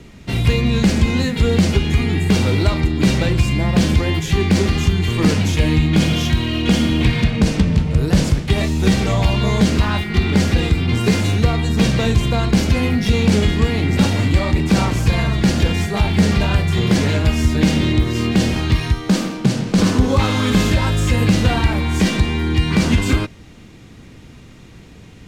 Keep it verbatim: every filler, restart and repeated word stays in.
Fingers delivered the proof of a love with base, not a friendship but truth for a change. Let's forget the normal pattern of things. This love isn't based on exchanging of rings. Not when your guitar sounds just like a nightingale sings. Oh, I wish I'd said that.